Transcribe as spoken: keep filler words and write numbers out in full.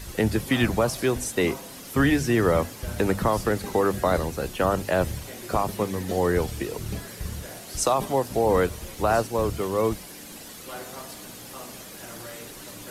and defeated Westfield State three to zero in the conference quarterfinals at John F. Coughlin Memorial Field. Sophomore forward Laszlo Dorogi